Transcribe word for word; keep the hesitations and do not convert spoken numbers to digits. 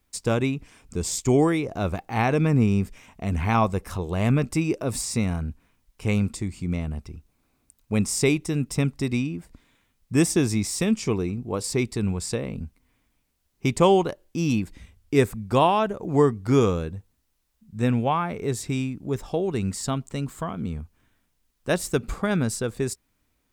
study the story of Adam and Eve and how the calamity of sin came to humanity. When Satan tempted Eve, this is essentially what Satan was saying. He told Eve, if God were good, then why is he withholding something from you? That's the premise of his.